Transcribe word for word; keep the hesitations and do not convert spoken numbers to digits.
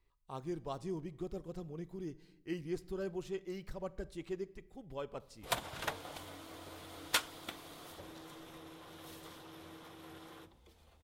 আগের বাজে অভিজ্ঞতার কথা মনে করে এই রেস্তোরাঁয় বসে এই খাবারটা চেখে দেখতে খুব ভয় পাচ্ছি।